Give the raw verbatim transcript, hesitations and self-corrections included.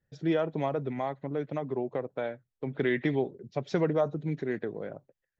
इसलिए यार तुम्हारा दिमाग मतलब इतना ग्रो करता है, तुम क्रिएटिव हो, सबसे बड़ी बात है तुम क्रिएटिव हो यार।